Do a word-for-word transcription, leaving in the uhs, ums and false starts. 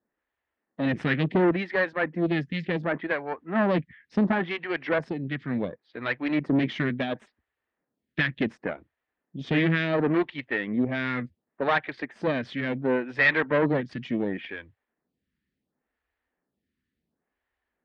And it's like, okay, well, these guys might do this, these guys might do that. Well, no, like sometimes you need to address it in different ways. And like we need to make sure that's that gets done. So you have the Mookie thing, you have the lack of success, you have the Xander Bogaerts situation.